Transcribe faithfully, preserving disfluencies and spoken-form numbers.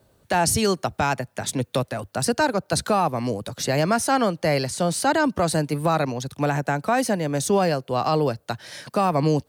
tämä silta päätettäisiin nyt toteuttaa, se tarkoittaisi kaavamuutoksia. Ja mä sanon teille, se on sadan prosentin varmuus, että kun me lähdetään Kaisaniemen suojeltua aluetta kaavamuuttaa,